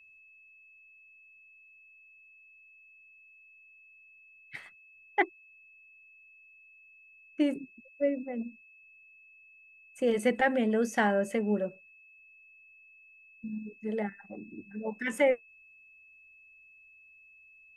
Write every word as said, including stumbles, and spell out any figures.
Sí, muy bueno. Sí, ese también lo he usado, seguro. De La, la boca se